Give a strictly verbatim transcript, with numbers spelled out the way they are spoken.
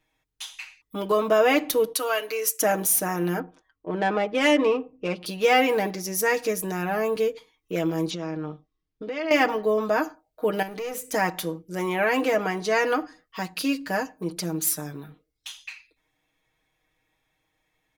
Mgomba wetu hutoa ndizi tamu sana. Una majani ya kijani na ndizi zake zina rangi ya manjano. Mbele ya mgomba kuna ndizi tatu zenye rangi ya manjano. Hakika ni tamu sana.